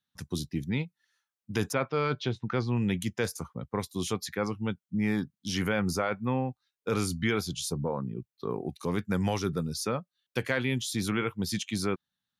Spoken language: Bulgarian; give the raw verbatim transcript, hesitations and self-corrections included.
позитивни. Децата, честно казано, не ги тествахме. Просто защото си казахме, ние живеем заедно, разбира се, че са болни от, от COVID, не може да не са. Така или иначе се изолирахме всички за